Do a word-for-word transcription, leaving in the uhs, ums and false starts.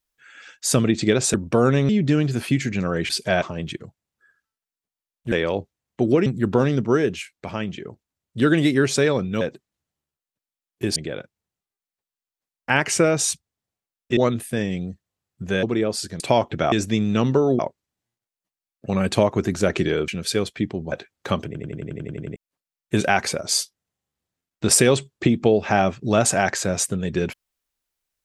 somebody to get us burning. What are you doing to the future generations behind you? Sail, but what are you, you're burning the bridge behind you. You're going to get your sail and no it is going to get it. Access is one thing that nobody else is going to talk about. Is the number one when I talk with executives and of salespeople at company is access. The salespeople have less access than they did.